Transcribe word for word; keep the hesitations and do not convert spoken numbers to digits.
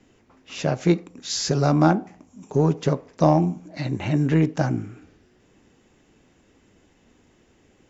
Shaffiq Selamat, Goh Chok Tong and Henry Tan.